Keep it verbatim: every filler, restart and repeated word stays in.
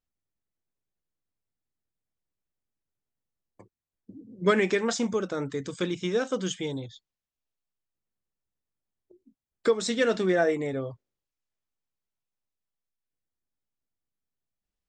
Bueno, ¿y qué es más importante, tu felicidad o tus bienes? Como si yo no tuviera dinero.